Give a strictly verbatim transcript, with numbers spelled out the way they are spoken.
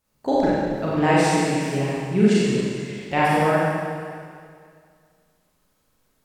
koppelen. Ook luister je via YouTube. Daarvoor